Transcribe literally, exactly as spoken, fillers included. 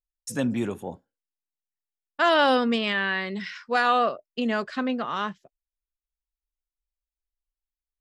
them beautiful? Oh man. Well, you know, coming off